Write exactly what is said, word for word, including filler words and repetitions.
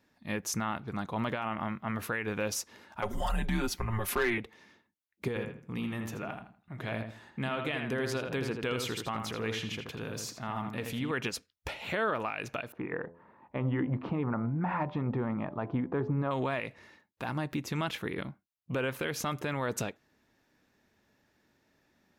It's not been like, oh my God, I'm I'm, I'm afraid of this. I want to do this, but I'm afraid. Good. Lean into that. Okay. Now, again, there's a there's a dose response relationship to this. Um, if you are just paralyzed by fear and you you can't even imagine doing it, like you, there's no way, that might be too much for you. But if there's something where it's like,